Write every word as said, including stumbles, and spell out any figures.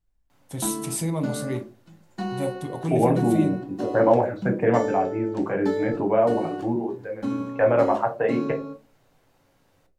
في الس- في السينما المصريه. ده بتبقى كل فين وبرضه وفين. انت فاهم اول شخصيه كريم عبد العزيز وكاريزمته بقى وحضوره قدام الكاميرا، مع حتى ايه